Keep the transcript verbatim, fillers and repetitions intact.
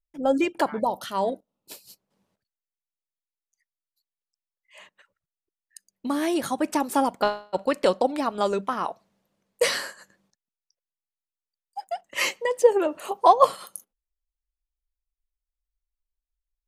แล้วรีบกลับไปบอกเขา ไม่เขาไปจำสลับกับก๋วยเตี๋ยวต้มยำเราหรือเปล่าน่าจะแบบโอ้